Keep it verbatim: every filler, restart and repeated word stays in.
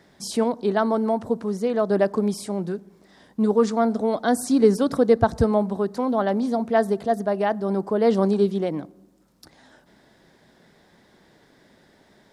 Et l'amendement proposé lors de la commission deux. Nous rejoindrons ainsi les autres départements bretons dans la mise en place des classes Bagad dans nos collèges en Ille-et-Vilaine.